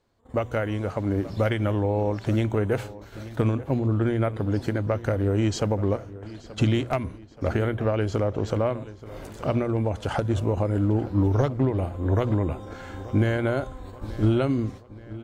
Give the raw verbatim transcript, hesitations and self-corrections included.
bàkkaar yi nga xam ne bari na lool te ñu ngi koy def te nun amul lu ñuy nattable ci ne bàkkaar yooyu sabab la ci lii am ndax yonente bi alayhi salaatu wasalaam am na lu mu wax ci xadis boo xam ne lu lu raglu la lu raglu la nee na lam